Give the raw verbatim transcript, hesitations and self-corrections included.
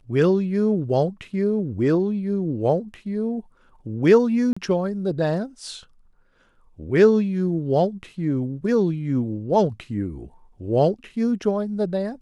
Will you, won't you, will you, won't you? Will you join the dance? Will you, won't you, will you, won't you? Won't you join the dance?